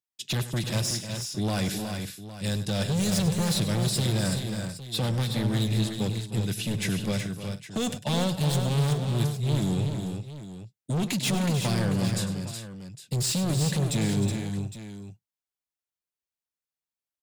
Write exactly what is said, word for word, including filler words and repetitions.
Jeffrey S. Life, and uh, he is impressive, I will say that. So I might be reading his book in the future, but hope all is well with you. Look at your environment and see what you can do